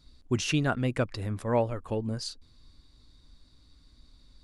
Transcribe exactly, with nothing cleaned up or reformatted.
Would she not make up to him for all her coldness?